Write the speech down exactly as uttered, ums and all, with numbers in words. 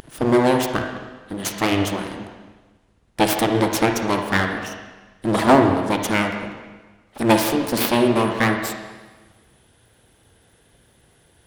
familiar spot in a strange land. They stood in the church of their fathers, in the home of their childhood, and they seemed to say in their hearts,